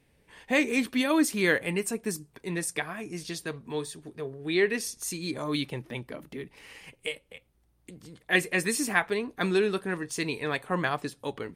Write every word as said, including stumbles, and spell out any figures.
hey, H B O is here. And it's like this, and this guy is just the most, the weirdest C E O you can think of, dude. It, it, as as this is happening, I'm literally looking over at Sydney, and like her mouth is open.